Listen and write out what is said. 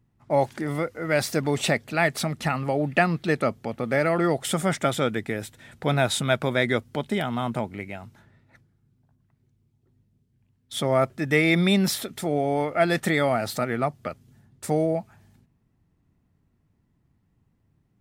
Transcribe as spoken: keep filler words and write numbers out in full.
Och Västerbo Checklight som kan vara ordentligt uppåt. Och där har du också första Söderqvist på en häst som är på väg uppåt igen antagligen. Så att det är minst två eller tre A-hästar i lappet. Två,